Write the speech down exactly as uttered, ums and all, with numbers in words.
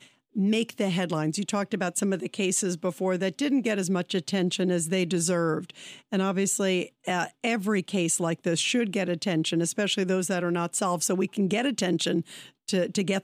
make the headlines. You talked about some of the cases before that didn't get as much attention as they deserved. And obviously, uh, every case like this should get attention, especially those that are not solved, so we can get attention to, to get